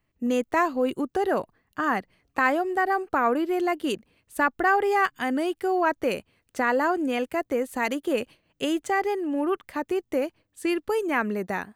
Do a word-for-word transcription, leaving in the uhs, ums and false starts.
ᱱᱮᱛᱟ ᱦᱩᱭ ᱩᱛᱟᱹᱨᱚᱜ ᱟᱨ ᱛᱟᱭᱚᱢ ᱫᱟᱨᱟᱢ ᱯᱟᱹᱣᱲᱤ ᱨᱮ ᱞᱟᱹᱜᱤᱫ ᱥᱟᱯᱲᱟᱣ ᱨᱮᱭᱟᱜ ᱟᱹᱱᱟᱹᱭᱠᱟᱹᱣ ᱟᱛᱮ ᱪᱟᱞᱟᱣ ᱧᱮᱞ ᱠᱟᱛᱮ ᱥᱟᱹᱨᱤᱜᱮ ᱮᱭᱤᱪ ᱟᱨ ᱨᱮᱱ ᱢᱩᱲᱩᱫ ᱠᱷᱟᱹᱛᱤᱨ ᱛᱮ ᱥᱤᱨᱯᱟᱹᱭ ᱧᱟᱢ ᱞᱮᱫᱟ ᱾